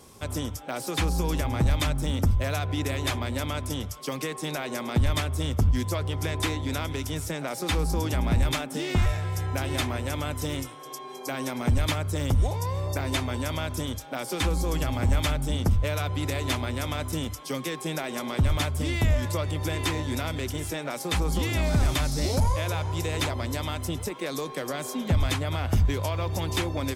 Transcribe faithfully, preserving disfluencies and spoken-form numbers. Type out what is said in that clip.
La so so so yama yama thing. Ella be there yama yama thing. Junketing la yama yama thing. You talking plenty, you not making sense. La so so so yama yama thing. Da yama yama thing. Da yama yama thing. Da yama yama thing. La so so so yama yama thing. Ella be there yama yama thing. Junketing la yama yama thing. You talking plenty, you not making sense. La so so so yama yama thing. Ella be there yama yama thing. Take a look around, see yama yama. The other country wanna